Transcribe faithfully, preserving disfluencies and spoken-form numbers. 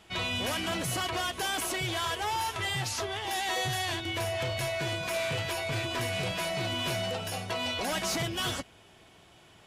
ونن سبا داسې یارانې شوې و چې نغ